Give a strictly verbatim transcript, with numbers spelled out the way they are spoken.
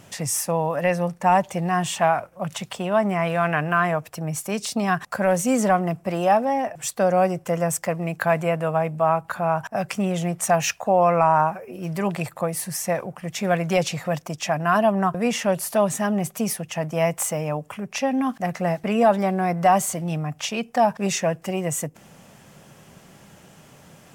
su rezultati naša očekivanja i ona najoptimističnija. Kroz izravne prijave, što roditelja, skrbnika, djedova i baka, knjižnica, škola i drugih koji su se uključivali, dječjih vrtića naravno, više od sto osamnaest tisuća djece je uključeno. Dakle, prijavljeno je da se njima čita, više od trideset